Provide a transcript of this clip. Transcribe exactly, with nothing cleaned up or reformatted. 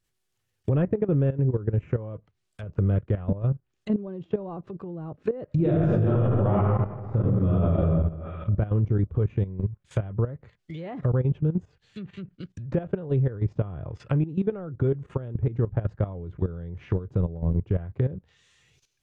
When I think of the men who are going to show up at the Met Gala and want to show off a cool outfit, yes, and rock some uh, boundary-pushing fabric yeah. arrangements, definitely Harry Styles. I mean, even our good friend Pedro Pascal was wearing shorts and a long jacket.